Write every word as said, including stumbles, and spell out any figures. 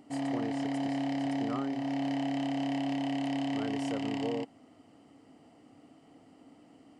twenty sixty-nine, ninety-seven volt.